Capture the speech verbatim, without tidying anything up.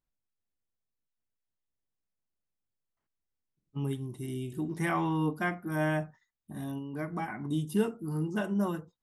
Mình thì cũng theo các ờ, ờ, các bạn đi trước hướng dẫn thôi,